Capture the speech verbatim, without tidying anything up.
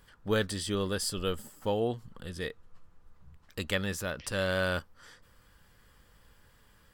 Where does your list sort of fall? Is it, again, is that... Uh...